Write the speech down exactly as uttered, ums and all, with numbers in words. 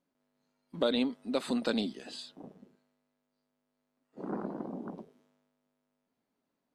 Venim de Fontanilles.